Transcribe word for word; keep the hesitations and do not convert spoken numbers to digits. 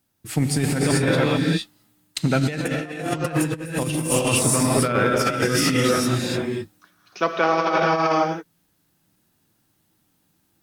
funktioniert halt doch nicht. Und dann wird der Austausch oder ich glaube, da